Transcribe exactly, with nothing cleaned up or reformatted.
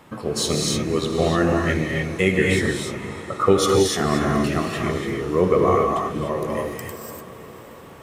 Colson was born in Egersund, a coastal town in County Rogaland, Norway.